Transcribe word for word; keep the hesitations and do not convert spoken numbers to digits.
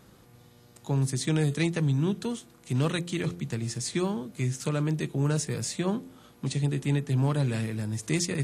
con sesiones de treinta minutos, que no requiere hospitalización, que es solamente con una sedación. Mucha gente tiene temor a la, a la anestesia.